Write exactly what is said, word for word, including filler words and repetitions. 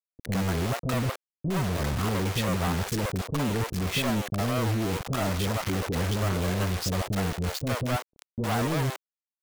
كما يلقب على الإجابة أسئلة كل وقت بشأن قراره وإلقاء الجراحة التي أجراها العلاج سرطان البروستاتا وعليه